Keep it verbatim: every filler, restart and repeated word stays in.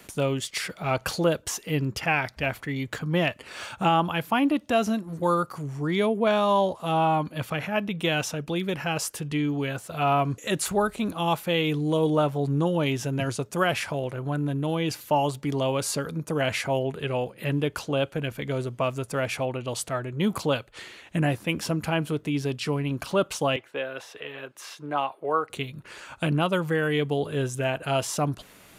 those tr uh, clips intact after you commit. Um, I find it doesn't work real well. Um, if I had to guess, I believe it has to do with um, it's working off a low level noise, and there's a threshold, and when the noise falls below a certain threshold, it'll end a clip, and if it goes above the threshold, it'll start a new clip. And I think sometimes with these adjoining clips like this, it's not working. Another variable is that uh, some